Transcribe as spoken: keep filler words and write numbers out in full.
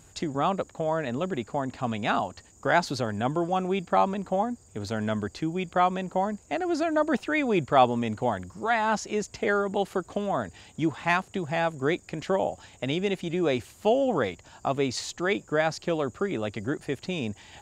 to Roundup corn and Liberty corn coming out, grass was our number one weed problem in corn, it was our number two weed problem in corn, and it was our number three weed problem in corn. Grass is terrible for corn. You have to have great control. And even if you do a full rate of a straight grass killer pre, like a Group fifteen,